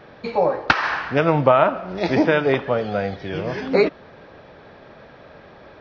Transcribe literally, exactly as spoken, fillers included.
four. Ganun ba? We sell eight point nine zero.